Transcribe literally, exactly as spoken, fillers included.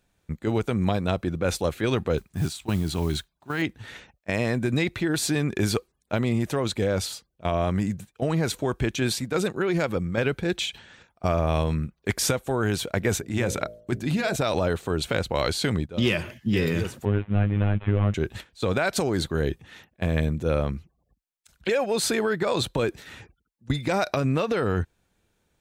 good with him. Might not be the best left fielder, but his swing is always great. And Nate Pearson is, I mean, he throws gas. Um, he only has four pitches. He doesn't really have a meta pitch, um, except for his, I guess he has, he has outlier for his fastball. I assume he does. Yeah. Yeah. yeah. For his ninety-nine, two hundred. So that's always great. And, um, yeah, we'll see where it goes. But we got another